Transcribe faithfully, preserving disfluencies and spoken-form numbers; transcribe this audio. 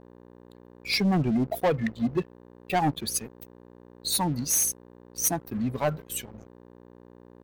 Chemin de nos Croix du Guide, quarante-sept, cent dix Sainte-Livrade-sur-Lot.